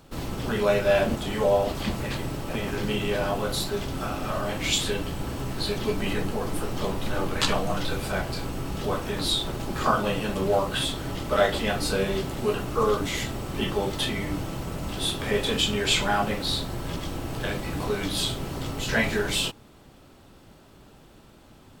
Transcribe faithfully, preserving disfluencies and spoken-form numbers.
relay that to you all, maybe any of the media outlets that uh, are interested, because it would be important for the public to know, but I don't want it to affect what is currently in the works. But I can say, would urge people to just pay attention to your surroundings. That includes strangers,